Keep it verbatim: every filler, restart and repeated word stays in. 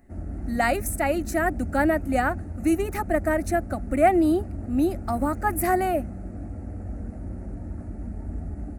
लाईफस्टाईलच्या दुकानातल्या विविध प्रकारच्या कपड्यांनी मी अवाकच झाले.